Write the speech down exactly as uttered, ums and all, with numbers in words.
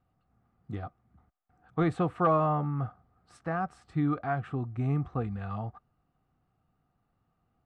Yeah. Okay, so from stats to actual gameplay now.